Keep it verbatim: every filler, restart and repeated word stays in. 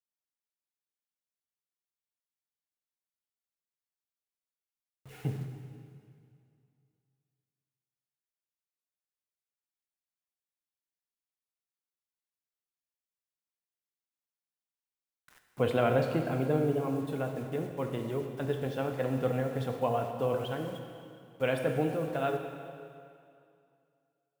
Pues la verdad es que a mí también me llama mucho la atención porque yo antes pensaba que era un torneo que se jugaba todos los años, pero a este punto cada vez